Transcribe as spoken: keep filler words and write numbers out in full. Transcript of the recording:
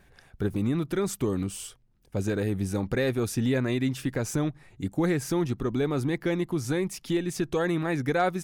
Prevenindo transtornos. Fazer a revisão prévia auxilia na identificação e correção de problemas mecânicos antes que eles se tornem mais graves